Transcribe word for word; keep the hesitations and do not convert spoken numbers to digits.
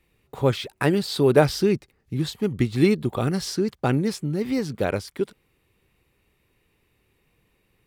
خۄش امہ سودا سۭتۍ یس مےٚ بجلی دکانس سۭتۍ پننس نٔوس گرس کیُت